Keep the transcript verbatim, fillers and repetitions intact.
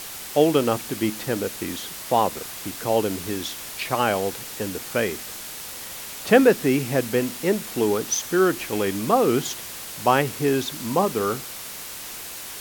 old enough to be Timothy's father. He called him his child in the faith. Timothy had been influenced spiritually most by his mother,